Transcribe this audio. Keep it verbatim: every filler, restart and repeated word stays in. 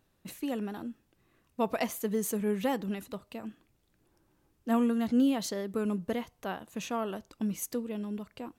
är fel med den. Varpå Ester visar hur rädd hon är för dockan. När hon lugnat ner sig börjar hon berätta för Charlotte om historien om dockan.